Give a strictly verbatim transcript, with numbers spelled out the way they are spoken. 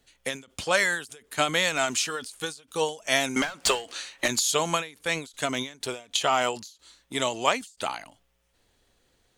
And the players that come in, I'm sure it's physical and mental and so many things coming into that child's, you know, lifestyle.